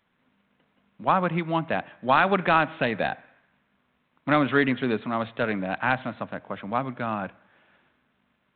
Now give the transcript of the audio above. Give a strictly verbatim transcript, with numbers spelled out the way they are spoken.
Why would he want that? Why would God say that? When I was reading through this, when I was studying that, I asked myself that question. Why would God